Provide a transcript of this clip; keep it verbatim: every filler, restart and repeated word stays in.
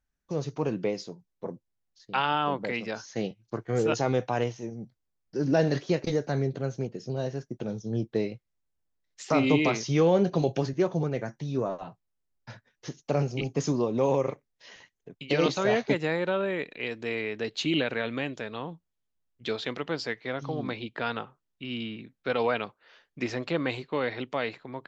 Conocí por el beso, por, sí, Ah, por ok, beso, ya. sí, porque, o sea, me parece, la energía que ella también transmite, es una de esas que transmite tanto Sí, pasión como positiva como negativa, y, transmite su dolor, y yo no pesa. sabía que ella era de, eh, de, de Chile realmente, ¿no? Yo siempre pensé que era como Sí, mexicana. Y, pero bueno, dicen que México es el país como